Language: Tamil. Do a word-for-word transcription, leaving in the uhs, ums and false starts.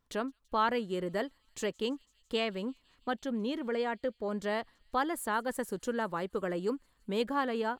மற்றும் பாறை ஏறுதல், ட்ரெக்கிங், கேவிங் மற்றும் நீர் விளையாட்டு போன்ற பல சாகச சுற்றுலா வாய்ப்புகளையும் மேகாலயா